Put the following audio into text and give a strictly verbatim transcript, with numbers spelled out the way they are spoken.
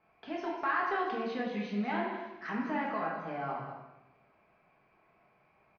계속 빠져 계셔 주시면 감사할 것 같아요.